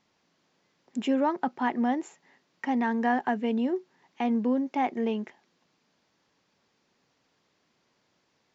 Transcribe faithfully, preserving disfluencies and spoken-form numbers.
Jurong Apartments Kenanga Avenue and Boon Tat LINK